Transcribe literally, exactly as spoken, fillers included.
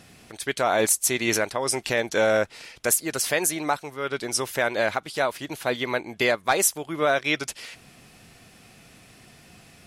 von Twitter als C D Sandhausen kennt, äh, dass ihr das Fanzine machen würdet. Insofern äh, habe ich ja auf jeden Fall jemanden, der weiß, worüber er redet.